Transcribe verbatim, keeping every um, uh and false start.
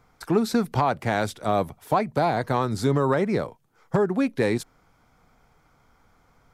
Exclusive podcast of Fight Back on Zoomer Radio. Heard weekdays